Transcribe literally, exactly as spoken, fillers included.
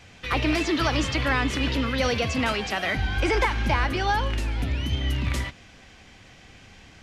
I convinced him to let me stick around so we can really get to know each other. Isn't that fabulous?